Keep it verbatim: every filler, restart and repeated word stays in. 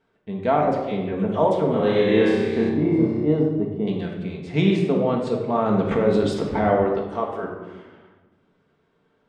in God's kingdom, and ultimately it is because Jesus is the King of Kings. He's the one supplying the presence, the power, the comfort,